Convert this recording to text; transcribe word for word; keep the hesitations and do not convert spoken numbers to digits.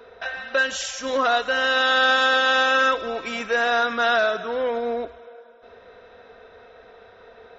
الشهداء إذا ما دعوا